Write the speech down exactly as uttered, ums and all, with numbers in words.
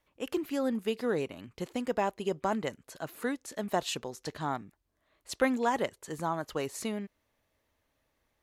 It can feel invigorating to think about the abundance of fruits and vegetables to come. Spring lettuce is on its way soon.